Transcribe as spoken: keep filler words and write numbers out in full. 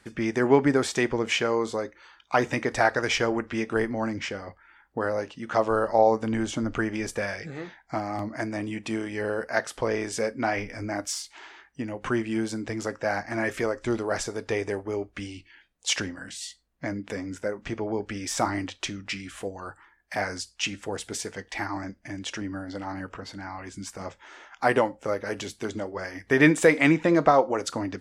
be. There will be those staple of shows. Like, I think Attack of the Show would be a great morning show where, like, you cover all of the news from the previous day. Mm-hmm. Um, and then you do your X plays at night, and that's, you know, previews and things like that. And I feel like through the rest of the day, there will be streamers and things that people will be signed to G four as G four specific talent and streamers and on-air personalities and stuff. I don't feel like I just, there's no way. They didn't say anything about what it's going to